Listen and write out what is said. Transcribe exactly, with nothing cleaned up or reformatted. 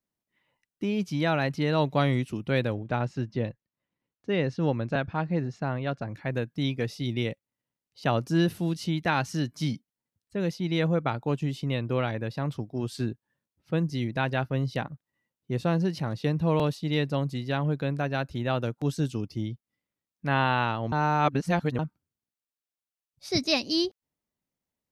第一集要来揭露关于组队的五大事件，这也是我们在 Podcast 上要展开的第一个系列小资夫妻大事记。这个系列会把过去七年多来的相处故事分集与大家分享，也算是抢先透露系列中即将会跟大家提到的故事主题。那我们啊不是要回事件一，